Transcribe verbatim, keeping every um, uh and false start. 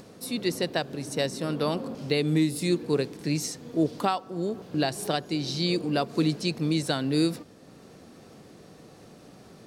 Suite de cette appréciation, donc, des mesures correctrices au cas où la stratégie ou la politique mise en œuvre